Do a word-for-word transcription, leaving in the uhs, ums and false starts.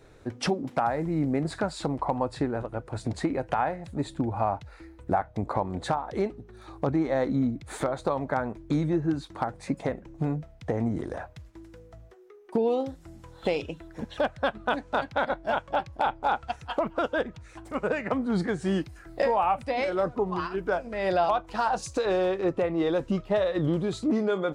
To dejlige mennesker, som kommer til at repræsentere dig, hvis du har lagt en kommentar ind. Og det er i første omgang evighedspraktikanten Daniela. God dag. jeg, ved ikke, jeg ved ikke, om du skal sige god aften øh, eller god middag. Eller... Podcast, øh, Daniela, de kan lyttes lige når man